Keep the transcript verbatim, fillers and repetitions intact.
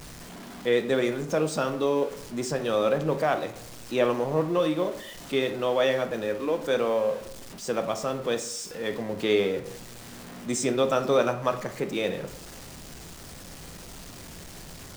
eh, deberían estar usando diseñadores locales. Y a lo mejor no digo que no vayan a tenerlo, pero se la pasan pues eh, como que diciendo tanto de las marcas que tienen.